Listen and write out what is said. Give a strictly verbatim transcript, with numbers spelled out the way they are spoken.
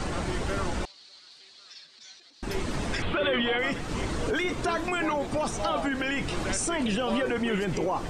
Tenez bien, oui. L'I T A C menon poste en public cinq janvier deux mille vingt-trois.